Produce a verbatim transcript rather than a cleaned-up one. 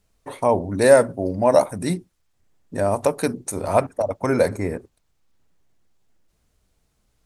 فرحة ولعب ومرح دي، يعني أعتقد عدت على كل الأجيال.